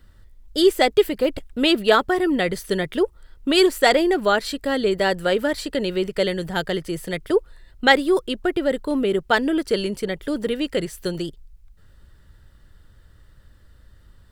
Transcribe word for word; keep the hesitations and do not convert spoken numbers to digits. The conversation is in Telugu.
ఈ సర్టిఫికేట్ మీ వ్యాపారం నడుస్తున్నట్లు, మీరు సరైన వార్షిక లేదా ద్వైవార్షిక నివేదికలను దాఖలు చేసినట్లు మరియు ఇప్పటివరకు మీరు పన్నులు చెల్లించినట్లు ధృవీకరిస్తుంది.